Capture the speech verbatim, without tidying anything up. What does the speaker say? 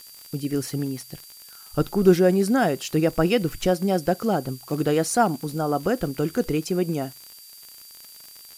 — удивился министр. «Откуда же они знают, что я поеду в час дня с докладом, когда я сам узнал об этом только третьего дня?»